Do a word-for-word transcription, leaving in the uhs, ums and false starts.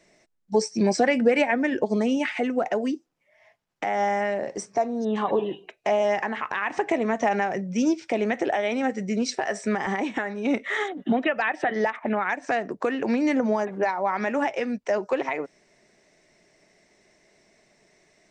بصي مسار اجباري عامل اغنيه حلوه قوي. آه استني هقولك، آه انا ح- عارفه كلماتها. انا اديني في كلمات الاغاني، ما تدينيش في اسمائها يعني. ممكن ابقى عارفه اللحن وعارفه كل ومين اللي موزع وعملوها امتى وكل حاجه.